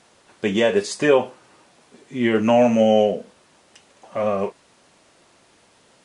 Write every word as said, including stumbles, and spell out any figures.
but yet it's still your normal uh,